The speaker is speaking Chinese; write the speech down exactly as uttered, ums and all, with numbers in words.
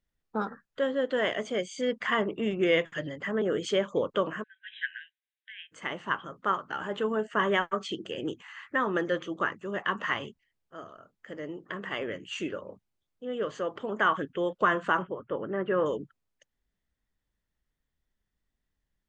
嗯，对对对，而且是看预约，可能他们有一些活动，他们采访和报道，他就会发邀请给你。那我们的主管就会安排，呃，可能安排人去咯。因为有时候碰到很多官方活动，那就